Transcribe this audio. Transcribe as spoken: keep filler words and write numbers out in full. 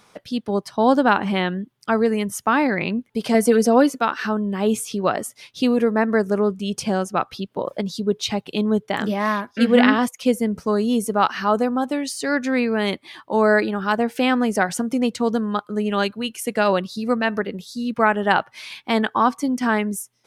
people told about him are really inspiring because it was always about how nice he was. He would remember little details about people and he would check in with them. Yeah. He mm-hmm. would ask his employees about how their mother's surgery went or, you know, how their families are, something they told him, you know, like weeks ago, and he remembered and he brought it up. And oftentimes